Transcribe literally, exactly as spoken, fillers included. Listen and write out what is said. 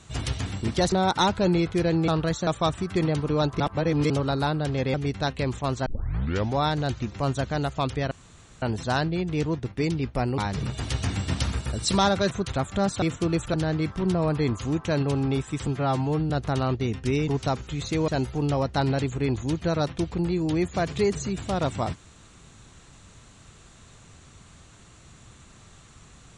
Mikasina aka ny toeran'ny fandraisana fahafito eny amin'ireo antenanao lalàna ny re mitaky amin'ny fanjakana moana ny didim-panjakana fampiarana izany ny rodobe ny mpanoaly. Tsy malaka fotodrafitra sa efilolefitra na ny mponina ao an-drenivohitra noho ny fifindra-monina tanan-dehibe no tapitriseo sa ny mponina ao Antananarivo renivohitra raha tokony ho efa tretsy farafara.